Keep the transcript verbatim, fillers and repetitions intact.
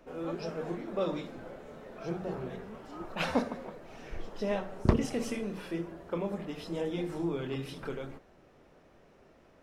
Euh, j'aurais voulu, bah oui, je me permets. Pierre, qu'est-ce que c'est une fée? Comment vous le définiriez, vous, les ficologues?